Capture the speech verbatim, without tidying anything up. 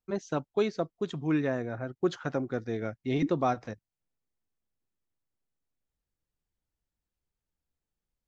में सबको ही सब कुछ भूल जाएगा, हर कुछ खत्म कर देगा, यही तो बात है।